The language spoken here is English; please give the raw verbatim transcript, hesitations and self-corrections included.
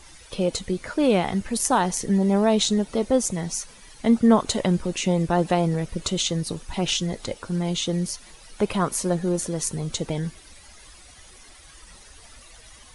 care to be clear and precise in the narration of their business, and not to importune by vain repetitions or passionate declamations the counsellor who is listening to them.